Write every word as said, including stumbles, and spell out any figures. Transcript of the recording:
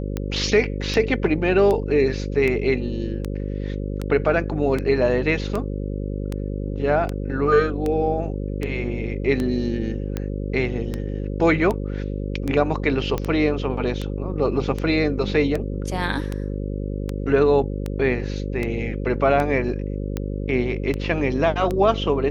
sé, sé que primero este el preparan como el, el aderezo, ya luego eh, el, el pollo, digamos que lo sofríen sobre eso, ¿no? Lo, lo sofríen, lo sellan, Ya. luego este preparan el, eh, echan el agua sobre